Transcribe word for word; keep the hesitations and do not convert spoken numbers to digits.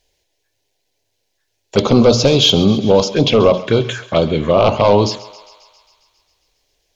The conversation was interrupted by the warehouse